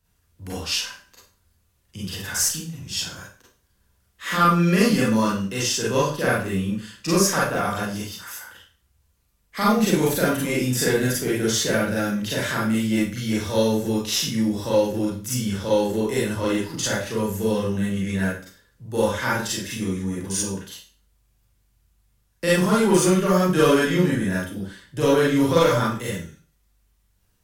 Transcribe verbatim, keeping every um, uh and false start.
باشد. این که تسکین نمی شود. همه من اشتباه کرده ایم جز حداقل یک نفر. همون که گفتم توی اینترنت پیداش کردم که همه بی ها و کیو ها و دی ها و ان های کوچک را وارونه می‌بیند با هرچه پی و یو بزرگ. ام های بزرگ را هم دابلیو می‌بیند او، دابلیو ها را هم ام.